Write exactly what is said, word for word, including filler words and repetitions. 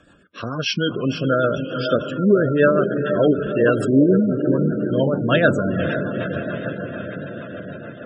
Haarschnitt und von der Statur her auch der Sohn von Norbert Meyer sein.